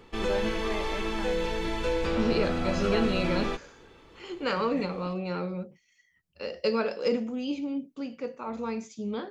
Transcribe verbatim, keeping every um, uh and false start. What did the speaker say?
Yeah, ficaste toda negra. Não, alinhava, alinhava. Eh, Agora, arborismo implica estar lá em cima.